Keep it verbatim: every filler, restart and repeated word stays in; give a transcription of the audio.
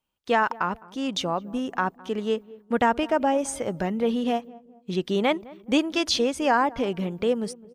کیا آپ کی جاب بھی آپ کے لیے موٹاپے کا باعث بن رہی ہے؟ یقیناً دن کے چھ سے آٹھ گھنٹے